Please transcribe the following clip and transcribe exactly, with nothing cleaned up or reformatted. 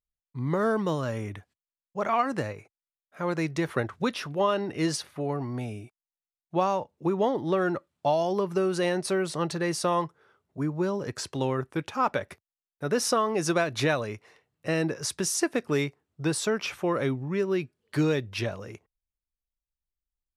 Marmalade. What are they? How are they different? Which one is for me? While we won't learn all of those answers on today's song, we will explore the topic. Now, this song is about jelly, and specifically the search for a really good jelly.